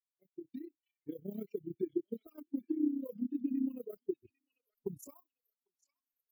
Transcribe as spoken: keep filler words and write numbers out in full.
à côté, et on va mettre la bouteille de coca à côté ou la bouteille de limonade à côté. Comme ça,